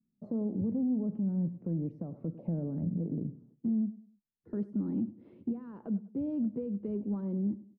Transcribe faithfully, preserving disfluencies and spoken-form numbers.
So what are you working on for yourself, for Caroline, lately? Mm, personally? Yeah, a big, big, big one